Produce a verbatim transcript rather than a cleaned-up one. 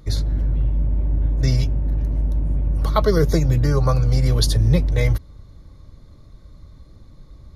The popular thing to do among the media was to nickname